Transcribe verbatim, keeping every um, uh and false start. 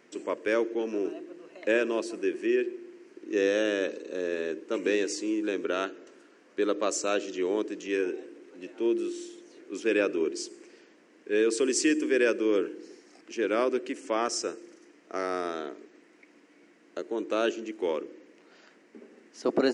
O papel, como é nosso dever, é, é também assim lembrar pela passagem de ontem de, de todos os vereadores. Eu solicito o vereador Geraldo que faça a, a contagem de quórum. Senhor presidente.